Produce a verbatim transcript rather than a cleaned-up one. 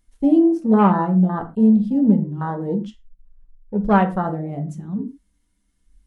"Things lie not in human knowledge," replied Father Anselm.